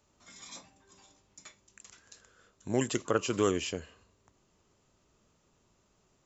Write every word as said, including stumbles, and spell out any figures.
мультик про чудовище